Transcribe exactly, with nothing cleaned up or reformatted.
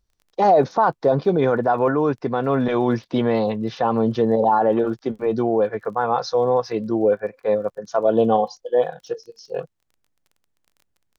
Eh, infatti, anch'io mi ricordavo l'ultima, non le ultime, diciamo in generale, le ultime due, perché ormai ma sono sì, due, perché ora pensavo alle nostre. Cioè, sì, sì.